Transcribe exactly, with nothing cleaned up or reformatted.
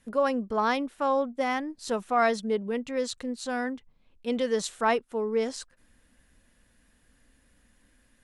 Going blindfold, then, so far as Midwinter is concerned, into this frightful risk?